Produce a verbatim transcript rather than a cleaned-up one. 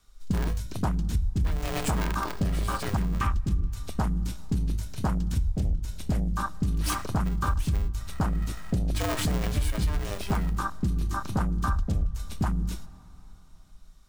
就是你的学校面试。